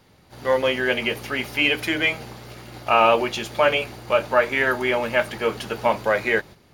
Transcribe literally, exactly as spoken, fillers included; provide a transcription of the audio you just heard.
Normally you're going to get three feet of tubing, uh, which is plenty, but right here we only have to go to the pump right here.